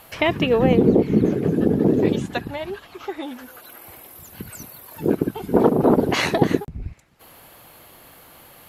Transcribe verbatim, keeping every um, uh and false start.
Can't be away. Are you stuck, Maddie? Are you just...